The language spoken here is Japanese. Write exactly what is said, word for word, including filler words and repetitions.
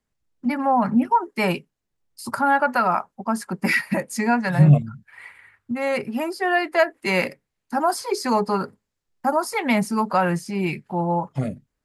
でも、日本って、ちょっと考え方がおかしくて違うじゃないですか。はい。で、編集ライターって、楽しい仕事、楽しい面すごくあるし、こう、はい。